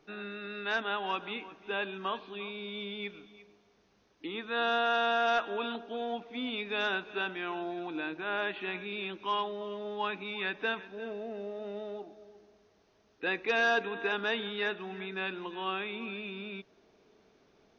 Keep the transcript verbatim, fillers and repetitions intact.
وبئس المصير إذا ألقوا فيها سمعوا لها شهيقا وهي تفور تكاد تميز من الغيظ